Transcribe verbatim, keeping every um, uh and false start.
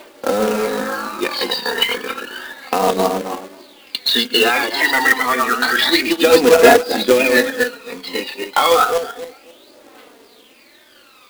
Uh, yes, I guess I got it. Um, so yeah, I can't remember how you're actually done with that, so go ahead and take it out.